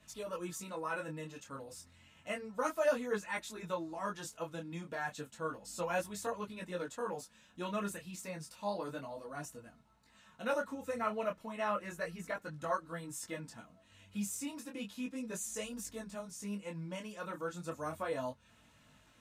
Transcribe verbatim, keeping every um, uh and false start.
scale that we've seen a lot of the Ninja Turtles. And Raphael here is actually the largest of the new batch of turtles. So as we start looking at the other turtles, you'll notice that he stands taller than all the rest of them. Another cool thing I want to point out is that he's got the dark green skin tone. He seems to be keeping the same skin tone seen in many other versions of Raphael.